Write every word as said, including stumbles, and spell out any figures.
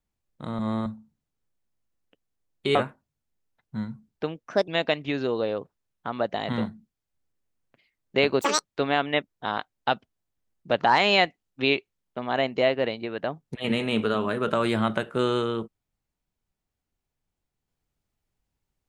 अ, अब एक। हम्म। तुम खुद में कंफ्यूज हो गए हो, हम बताएं तो। हम्म। देखो तुम्हें तुम्हें हमने, हाँ, अब बताएं या वे तुम्हारा इंतजार करें, जी बताओ। नहीं नहीं नहीं, बताओ भाई बताओ, यहाँ तक